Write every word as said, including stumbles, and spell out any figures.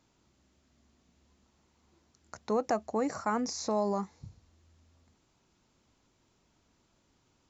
кто такой хан соло